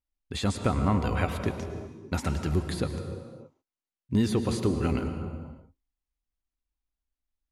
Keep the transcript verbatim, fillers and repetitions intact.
Det känns spännande och häftigt, nästan lite vuxet. Ni är så pass stora nu.